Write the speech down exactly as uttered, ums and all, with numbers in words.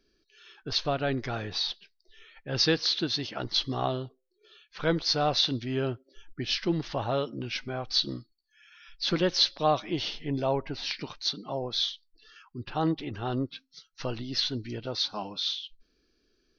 Es war dein Geist. Er setzte sich ans Mahl. Fremd saßen wir mit stumm verhaltenen Schmerzen. Zuletzt brach ich in lautes Schluchzen aus, und Hand in Hand verließen wir das Haus.